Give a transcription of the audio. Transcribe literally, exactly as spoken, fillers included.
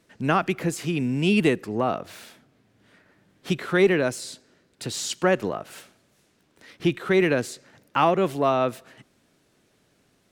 not because he needed love. He created us to spread love. He created us out of love